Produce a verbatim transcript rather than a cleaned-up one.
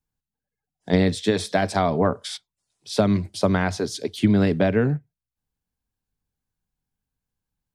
And it's just, that's how it works. Some some assets accumulate better.